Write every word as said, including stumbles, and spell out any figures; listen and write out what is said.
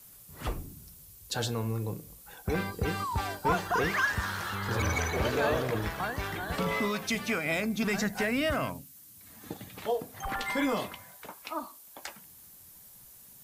자신 없는 건 에? 에? 에? 에? 우쭈쭈 엔주 되셨잖아요. 어? 캐리나. 어.